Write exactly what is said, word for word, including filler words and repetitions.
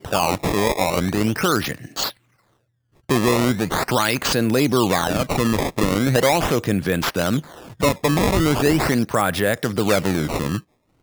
also armed incursions. They worried that strikes and labor riots in the spring had also convinced them that the modernization project of the revolution